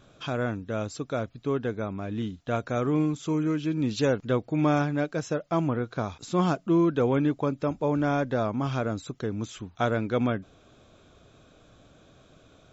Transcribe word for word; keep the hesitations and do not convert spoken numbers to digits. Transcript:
haran da suka fito daga Mali, dakarun sojojin Nijar da kuma na ƙasar Amurka sun haɗu da wani kwanton ɓauna da maharan suka yi musu a rangamar.